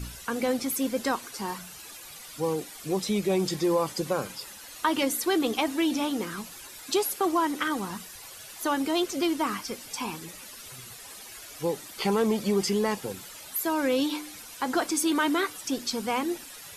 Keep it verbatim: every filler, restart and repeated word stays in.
I'm going to see the doctor. Well, what are you going to do after that? I go swimming every day now, just for one hour. So I'm going to do that at ten. Well, can I meet you at eleven? Sorry, I've got to see my maths teacher then.